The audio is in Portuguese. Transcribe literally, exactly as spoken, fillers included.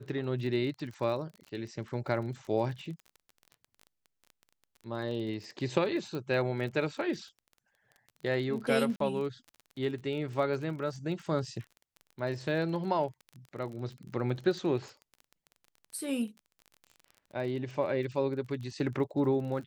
treinou direito, ele fala, que ele sempre foi um cara muito forte. Mas que só isso, até o momento era só isso. E aí o cara Entendi. falou, e ele tem vagas lembranças da infância. Mas isso é normal para algumas, para muitas pessoas. Sim. Aí ele, fa- aí ele falou que depois disso ele procurou um monte,